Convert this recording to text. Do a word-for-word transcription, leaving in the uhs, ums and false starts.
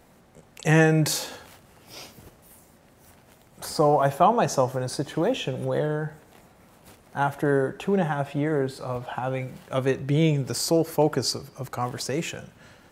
And so I found myself in a situation where after two and a half years of having of it being the sole focus of, of conversation,